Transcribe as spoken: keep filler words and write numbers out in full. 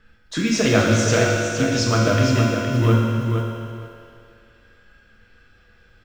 Zu dieser Jahreszeit gibt es Mandarinen nur